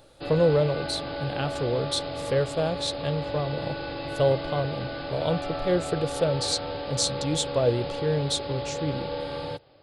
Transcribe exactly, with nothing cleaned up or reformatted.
Colonel Reynolds, and afterwards Fairfax and Cromwell, fell upon them, while unprepared for defense and seduced by the appearance of a treaty.